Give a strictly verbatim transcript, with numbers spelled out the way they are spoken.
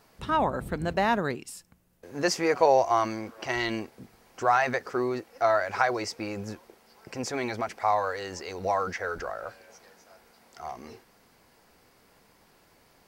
power from the batteries. This vehicle um, can drive at cruise or at highway speeds, consuming as much power as a large hairdryer. Um,